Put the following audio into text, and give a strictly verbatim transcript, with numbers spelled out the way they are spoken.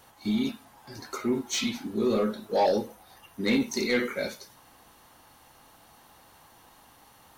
He and Crew Chief Willard Wall named the aircraft.